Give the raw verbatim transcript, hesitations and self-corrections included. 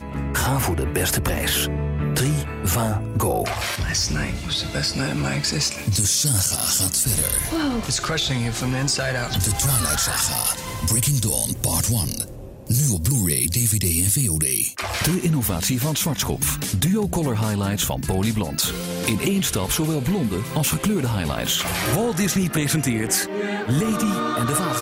Ga voor de beste prijs. Trivago. Last night was the best night of my existence. De saga gaat verder. Wow. It's crushing you from the inside out. De Twilight Saga. Breaking Dawn Part één. Nu op Blu-ray, D V D en V O D. De innovatie van Schwarzkopf. Duo Color Highlights van Polyblond. In één stap zowel blonde als gekleurde highlights. Walt Disney presenteert Lady and the Vaag.